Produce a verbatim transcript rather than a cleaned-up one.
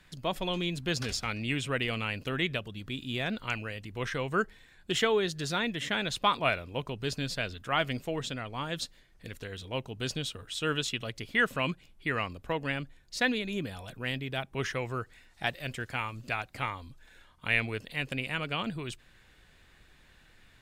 Buffalo Means Business on News Radio nine thirty W B E N. I'm Randy Bushover. The show is designed to shine a spotlight on local business as a driving force in our lives. And if there's a local business or service you'd like to hear from here on the program, send me an email at randy dot bushover at entercom dot com. I am with Anthony Amagon, who is